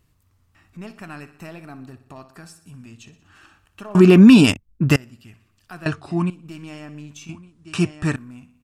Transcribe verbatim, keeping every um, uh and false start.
Nel canale Telegram del podcast, invece, trovi le mie dediche ad alcuni dei miei amici che per me